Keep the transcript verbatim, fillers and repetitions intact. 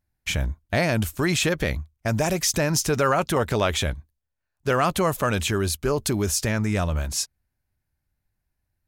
and free shipping, and that extends to their outdoor collection. Their outdoor furniture is built to withstand the elements,